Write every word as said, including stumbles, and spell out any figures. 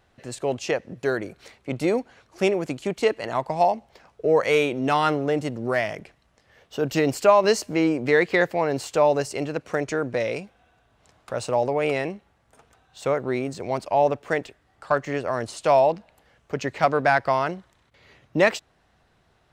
this gold chip dirty. If you do, clean it with a Q-tip and alcohol or a non-linted rag. So to install this, be very careful and install this into the printer bay. Press it all the way in so it reads. And once all the print cartridges are installed, put your cover back on. Next,